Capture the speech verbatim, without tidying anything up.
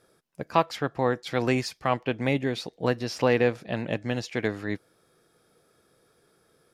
The Cox Report's release prompted major legislative and administrative review.